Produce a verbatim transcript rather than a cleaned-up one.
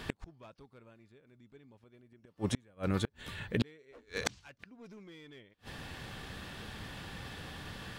ખૂબ વાતો કરવાની છે અને દીપેની મફતિયાની જેમ ત્યાં પહોંચી જવાનો છે. એટલે આટલું બધું મેં એને